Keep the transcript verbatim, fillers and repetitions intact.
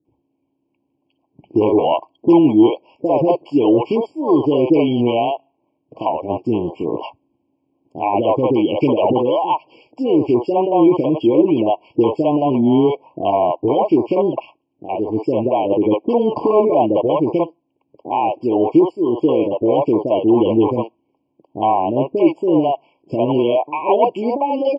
结果终于在他九十四岁这一年考上进士了。啊，要说这也是了不得啊！进士相当于什么学历呢？就相当于呃博士生吧，啊，就是现在的这个中科院的博士生啊，九十四岁的博士在读研究生啊。那这次呢，陈爷啊，我举办的